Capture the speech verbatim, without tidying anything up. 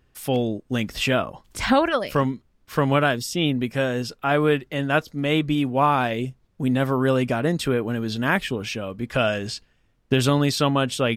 full-length show. Totally. From from what I've seen, because I would, and that's maybe why we never really got into it when it was an actual show, because there's only so much like